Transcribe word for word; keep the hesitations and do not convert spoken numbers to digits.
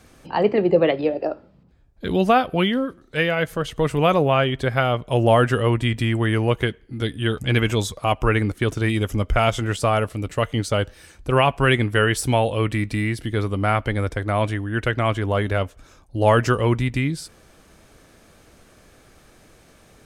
a little bit over a year ago. Will that, will your A I first approach, will that allow you to have a larger O D D where you look at the, your individuals operating in the field today, either from the passenger side or from the trucking side, they're operating in very small O D Ds because of the mapping and the technology? Will your technology allow you to have larger O D Ds?